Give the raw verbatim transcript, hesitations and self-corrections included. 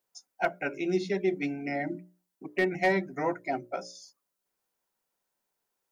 After initially being named Uitenhage Road Campus.